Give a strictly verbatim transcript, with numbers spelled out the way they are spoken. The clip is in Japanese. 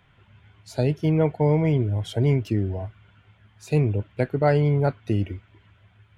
最近の公務員の初任給は千六百倍になっている。